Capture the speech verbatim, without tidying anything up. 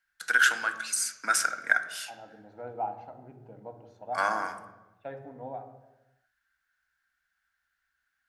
باتريك شون مايكلز مثلا يعني. انا بالنسبه لي بعشقه جدا برضه الصراحه. اه شايفه ان هو